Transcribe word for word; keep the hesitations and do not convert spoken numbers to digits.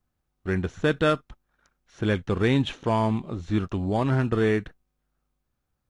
Render setup. Select the range from zero to one hundred.